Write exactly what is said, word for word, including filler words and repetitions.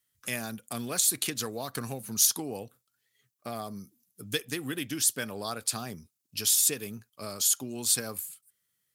And unless the kids are walking home from school, um, they, they really do spend a lot of time just sitting. Uh, schools have